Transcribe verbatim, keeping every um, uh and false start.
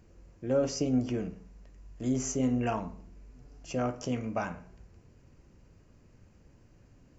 Loh Sin Yun, Lee Hsien Loong, Cheo Kim Ban.